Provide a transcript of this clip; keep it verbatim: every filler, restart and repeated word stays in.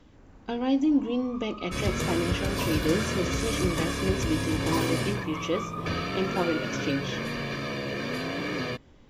A rising greenback attracts financial traders who switch investments between commodity futures and foreign exchange.